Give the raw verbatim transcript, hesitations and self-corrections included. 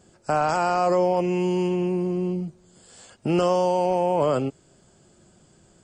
I don't want no one